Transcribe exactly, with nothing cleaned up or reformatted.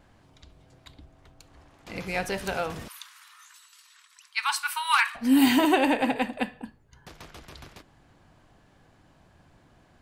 Even jou tegen de O. Je was me voor!